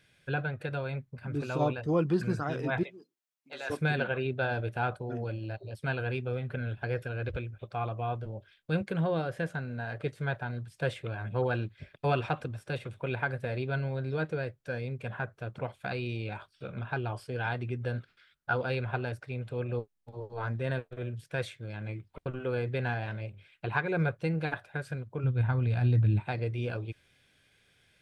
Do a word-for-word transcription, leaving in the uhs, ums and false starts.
بلبن كده، ويمكن كان في بالظبط، الأول هو البيزنس كان ع... في واحد. البيزنس بالظبط الأسماء كده. الغريبة بتاعته مم. والأسماء الغريبة، ويمكن الحاجات الغريبة اللي بيحطها على بعض و... ويمكن هو أساسا أكيد سمعت عن البيستاشيو، يعني هو ال... هو اللي حط البيستاشيو في كل حاجة تقريبا. ودلوقتي بقت يمكن حتى تروح في أي محل عصير عادي جدا، أو أي محل آيس كريم تقول له عندنا بالبيستاشيو، يعني كله جايبينها. يعني الحاجة لما بتنجح تحس إن كله بيحاول يقلد الحاجة دي أو